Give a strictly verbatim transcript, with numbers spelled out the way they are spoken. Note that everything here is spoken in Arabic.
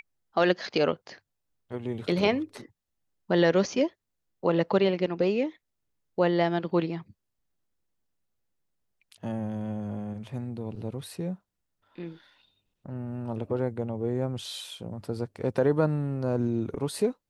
هقولك اختيارات: قولي لي الهند اختيارات. ولا روسيا ولا كوريا الجنوبية ولا منغوليا؟ آه الهند ولا روسيا؟ مم. مم، ولا كوريا الجنوبية، مش متذكر، آه، تقريبا ال- روسيا.